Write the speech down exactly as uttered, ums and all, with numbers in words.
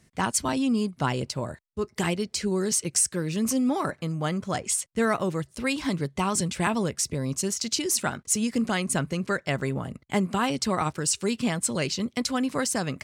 That's why you need Viator. Book guided tours, excursions, and more in one place. There are over three hundred thousand travel experiences to choose from, so you can find something for everyone. And Viator offers free cancellation and twenty-four seven